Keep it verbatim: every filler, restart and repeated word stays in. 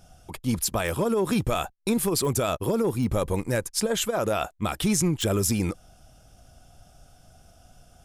Gibt's bei Rollo Rieper. Infos unter rollorieper punkt net slash werder. Markisen, Jalousien